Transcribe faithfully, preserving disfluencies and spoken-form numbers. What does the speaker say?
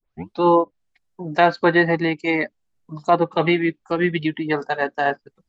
तो दस बजे से लेके उनका तो कभी भी कभी भी ड्यूटी चलता रहता है ऐसे तो।